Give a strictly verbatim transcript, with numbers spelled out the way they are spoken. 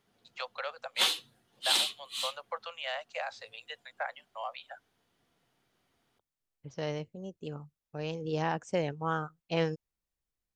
yo creo que también da un montón de oportunidades que hace veinte, treinta años no había. Eso es definitivo. Hoy en día accedemos a, en